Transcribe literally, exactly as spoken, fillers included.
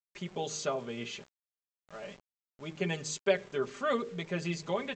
people's salvation, right? We can inspect their fruit because he's going to